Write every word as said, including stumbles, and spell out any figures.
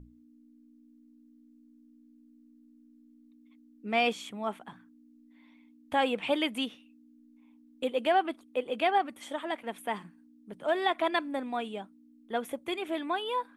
ماشي، موافقة. طيب حل دي. الإجابة بت... الإجابة بتشرح لك نفسها، بتقول لك أنا ابن المية، لو سبتني في المية